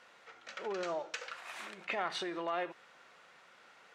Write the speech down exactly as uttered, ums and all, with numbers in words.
Well, you can't see the label.